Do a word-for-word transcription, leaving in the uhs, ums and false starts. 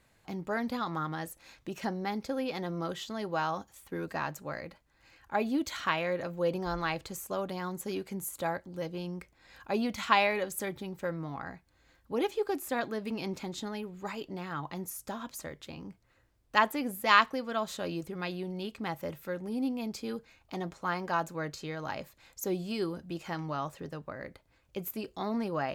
And burnt out mamas become mentally and emotionally well through God's word. Are you tired of waiting on life to slow down so you can start living? Are you tired of searching for more? What if you could start living intentionally right now and stop searching? That's exactly what I'll show you through my unique method for leaning into and applying God's word to your life so you become well through the word. It's the only way